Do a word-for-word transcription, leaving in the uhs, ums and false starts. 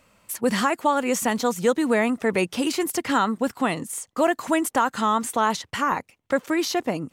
With high-quality essentials you'll be wearing for vacations to come with Quince. Go to quince.com slash pack for free shipping